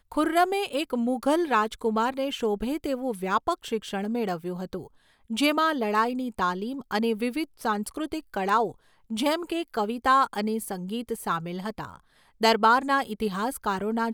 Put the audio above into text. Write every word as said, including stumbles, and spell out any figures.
ખુર્રમે એક મુઘલ રાજકુમારને શોભે તેવું વ્યાપક શિક્ષણ મેળવ્યું હતું, જેમાં લડાઈની તાલીમ અને વિવિધ સાંસ્કૃતિક કળાઓ જેમ કે કવિતા અને સંગીત સામેલ હતા. દરબારના ઇતિહાસકારોના